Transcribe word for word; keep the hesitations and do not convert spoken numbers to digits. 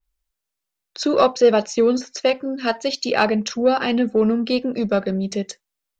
Zu Observationszwecken hat sich die Agentur eine Wohnung gegenüber gemietet.